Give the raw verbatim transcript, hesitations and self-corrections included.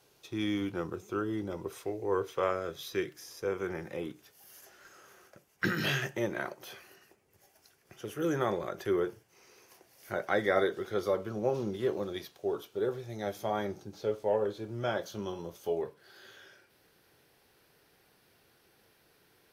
two, number three, number four, five, six, seven, and eight. And out. So it's really not a lot to it. I, I got it because I've been wanting to get one of these ports, but everything I find so far is a maximum of four.